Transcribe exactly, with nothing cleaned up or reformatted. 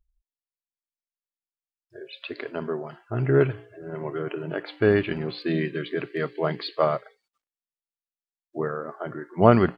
There's ticket number one hundred, and then we'll go to the next page and you'll see there's going to be a blank spot where one hundred one would